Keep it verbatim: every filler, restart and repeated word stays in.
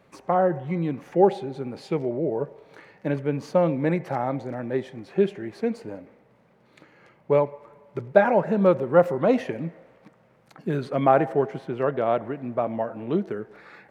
inspired Union forces in the Civil War and has been sung many times in our nation's history since then. Well, the battle hymn of the Reformation is "A Mighty Fortress Is Our God," written by Martin Luther.